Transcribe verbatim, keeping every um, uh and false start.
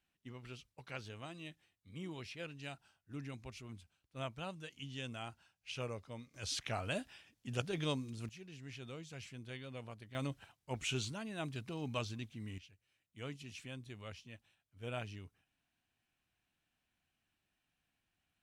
i poprzez okazywanie miłosierdzia ludziom potrzebującym. To naprawdę idzie na szeroką skalę i dlatego zwróciliśmy się do Ojca Świętego, do Watykanu o przyznanie nam tytułu Bazyliki Mniejszej. I Ojciec Święty właśnie wyraził